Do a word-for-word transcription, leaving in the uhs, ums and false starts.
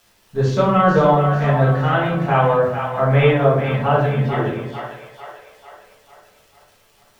The sonar dome and the conning tower are made of composite materials.